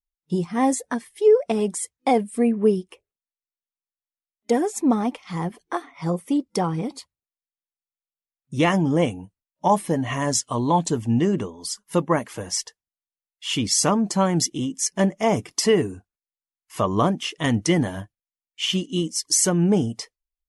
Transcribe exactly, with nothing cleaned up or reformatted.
He has a few eggs every week. Does Mike have a healthy diet? Yang Ling often has a lot of noodles for breakfast. She sometimes eats an egg too. For lunch and dinner, she eats some meat